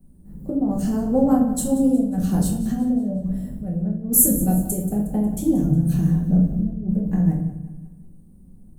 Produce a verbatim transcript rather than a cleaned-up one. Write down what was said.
คุณหมอคะเมื่อวันช่วงเย็นนะคะช่วงห้าโมงเหมือนมันรู้สึกแบบเจ็บแป๊บๆที่หลังนะคะแบบไม่รู้เป็นอะไร